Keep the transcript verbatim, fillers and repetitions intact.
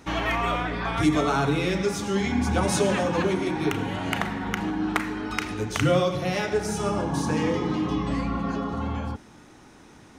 People out in the streets, y'all saw him on the way he did it. And the drug habit, some say.